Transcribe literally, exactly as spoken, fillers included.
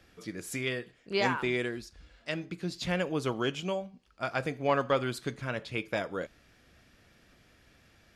to see it yeah. in theaters. And because Tenet was original, I think Warner Brothers could kind of take that risk.